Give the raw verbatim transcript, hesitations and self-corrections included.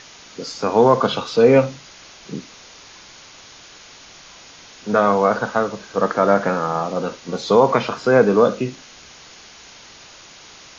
بس هو كشخصية. لا، هو آخر حاجة كنت اتفرجت عليها كان على ده، بس هو كشخصية دلوقتي